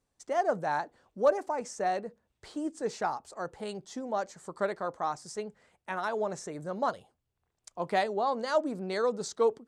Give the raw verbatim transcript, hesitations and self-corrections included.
Instead of that, what if I said pizza shops are paying too much for credit card processing and I want to save them money? Okay, well, now we've narrowed the scope